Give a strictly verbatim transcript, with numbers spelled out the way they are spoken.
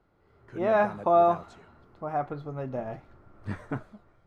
Couldn't yeah, have done it well, without you. That's what happens when they die.